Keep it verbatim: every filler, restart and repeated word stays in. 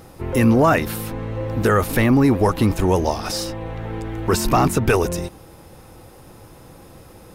In life, they're a family working through a loss. Responsibility,